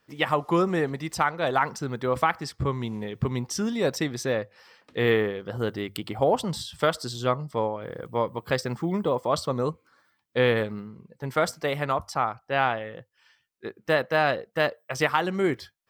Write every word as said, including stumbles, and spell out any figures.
Jeg har jo gået med, med de tanker i lang tid, men det var faktisk på min, på min tidligere tv-serie, øh, hvad hedder det, G G Horsens første sæson, hvor, øh, hvor, hvor Christian Fuglendorf også var med. Øh, den første dag, han optager, der, øh, der, der, der, altså jeg har aldrig mødt